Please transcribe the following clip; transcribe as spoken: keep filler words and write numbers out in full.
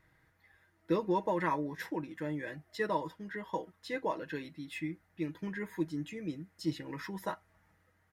德国爆炸物处理专员接到通知后接管了这一地区，并通知附近居民进行了疏散。